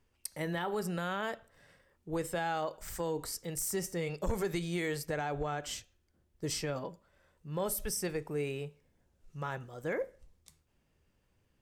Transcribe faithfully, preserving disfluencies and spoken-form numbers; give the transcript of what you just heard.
And that was not without folks insisting over the years that I watch the show. Most specifically, my mother,